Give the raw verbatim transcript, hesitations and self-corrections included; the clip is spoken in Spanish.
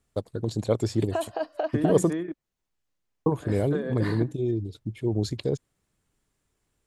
para poder concentrarte sirve. Y tiene Sí, bastante, sí. por lo general, Este, mayormente escucho músicas